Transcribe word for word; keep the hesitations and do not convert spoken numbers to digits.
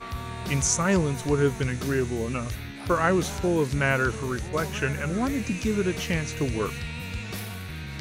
In silence would have been agreeable enough, for I was full of matter for reflection and wanted to give it a chance to work.